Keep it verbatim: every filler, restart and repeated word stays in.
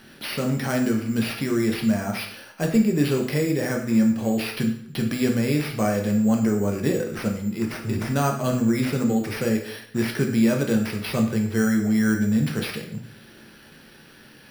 some kind of mysterious mass, I think it is okay to have the impulse to, to be amazed by it and wonder what it is. I mean, it's it's not unreasonable to say this could be evidence of something very weird and interesting.